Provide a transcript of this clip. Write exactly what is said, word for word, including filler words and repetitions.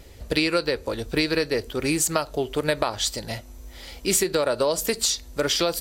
prirode, poljoprivrede, turizma, kulturne baštine. Isidora Dostić, vršilac